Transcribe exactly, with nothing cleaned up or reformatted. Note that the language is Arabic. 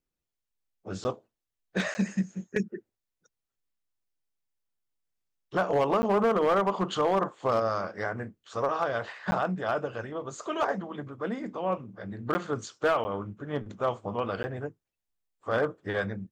بالضبط. لأ والله هو أنا لو أنا باخد shower ف يعني بصراحة يعني عندي عادة غريبة، بس كل واحد واللي بيبقى ليه طبعًا يعني الpreference بتاعه أو الopinion بتاعه في موضوع الأغاني ده، فاهم؟ يعني